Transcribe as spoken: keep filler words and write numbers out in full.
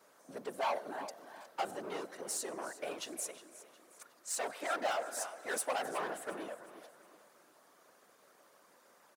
the development of the new consumer agency. So here goes. Here's what I've learned from you.